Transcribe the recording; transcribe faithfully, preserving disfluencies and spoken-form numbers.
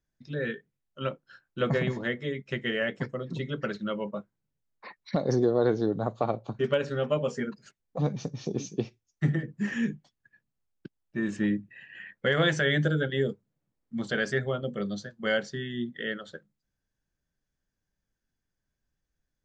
chicle, lo, lo que dibujé que, que quería que fuera un chicle parecía una papa. Es que pareció una papa. Sí, parece una papa, ¿cierto? Sí, sí. Sí, sí. Oye, Juan, está bien entretenido. Me gustaría seguir jugando, pero no sé. Voy a ver si, eh, no sé.